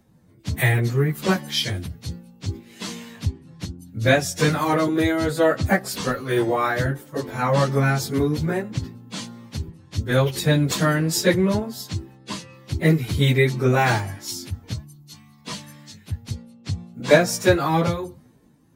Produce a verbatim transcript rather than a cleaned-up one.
and reflection. Best in Auto mirrors are expertly wired for power glass movement, built-in turn signals, and heated glass. Best in Auto